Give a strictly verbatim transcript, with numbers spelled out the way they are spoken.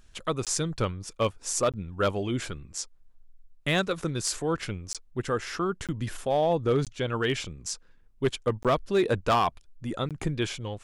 which are the symptoms of sudden revolutions, and of the misfortunes which are sure to befall those generations which abruptly adopt the unconditional